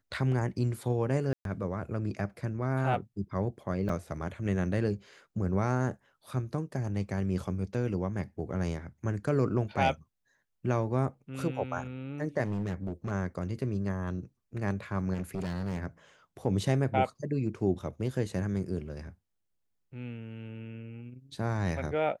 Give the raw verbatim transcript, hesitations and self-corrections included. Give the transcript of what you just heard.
ทำงาน Info ได้เลยครับแบบว่าเรามีแอป Canva ครับมี PowerPoint เราสามารถทำในนั้นได้เลยเหมือนว่าความต้องการในการมีคอมพิวเตอร์หรือว่า MacBook อะไรอะครับมันก็ลดลงไปครับเราก็อืคือผมอะตั้งแต่มมี MacBook มาก่อนที่จะมีงานงานทำงานฟรีแลนซ์อะไรครับผมใช้ ครั MacBook แค่บดู YouTube ครับไม่เคยใช้ทำอย่างอื่นเลยครับอืมใช่ครับ มันก็